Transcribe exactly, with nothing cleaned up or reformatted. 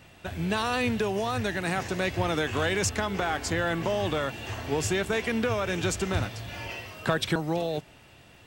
Nine to one. They're going to have to make one of their greatest comebacks here in Boulder. We'll see if they can do it in just a minute. Karch can roll.